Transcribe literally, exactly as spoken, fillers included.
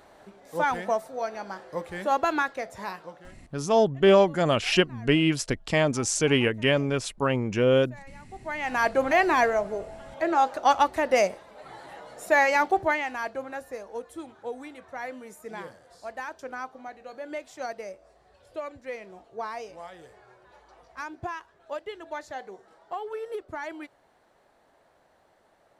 Okay. Is old Bill gonna ship beeves to Kansas City again this spring, Judd? Make sure that storm drain why ampa odin the shadow oh we need primary